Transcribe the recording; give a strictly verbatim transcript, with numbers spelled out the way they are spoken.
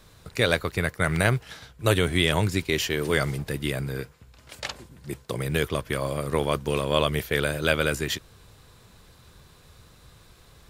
kellek, akinek nem, nem. Nagyon hülyén hangzik, és olyan, mint egy ilyen, mit tudom én, nőklapja rovatból a valamiféle levelezés.